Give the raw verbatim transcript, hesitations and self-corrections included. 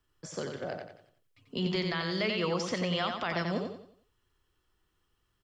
சொல்றாரு. இது நல்ல யோசனையா படமும்?